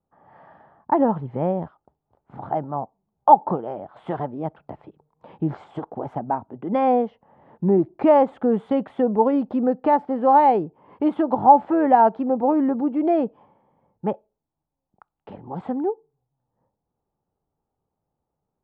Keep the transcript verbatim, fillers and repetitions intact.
Alors l'hiver, vraiment en colère, se réveilla tout à fait. Il secoua sa barbe de neige. « Mais qu'est-ce que c'est que ce bruit qui me casse les oreilles? Et ce grand feu-là qui me brûle le bout du nez? Mais quel mois sommes-nous?